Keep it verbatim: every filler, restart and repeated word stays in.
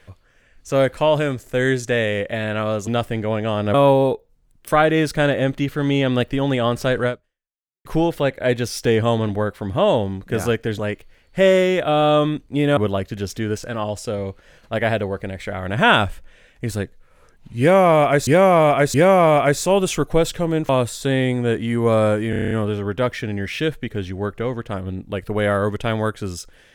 So I call him Thursday, and I was nothing going on. Oh, Friday is kind of empty for me. I'm like the only on-site rep. Cool if like I just stay home and work from home, because yeah. like there's like, hey, um, you know, I would like to just do this, and also like I had to work an extra hour and a half. He's like, yeah, I yeah, I yeah, I saw this request come in uh, saying that you uh, you know, there's a reduction in your shift because you worked overtime, and like the way our overtime works is